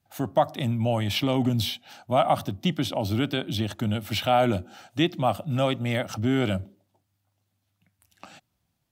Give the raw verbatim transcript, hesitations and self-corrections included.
verpakt in mooie slogans, waarachter types als Rutte zich kunnen verschuilen. Dit mag nooit meer gebeuren.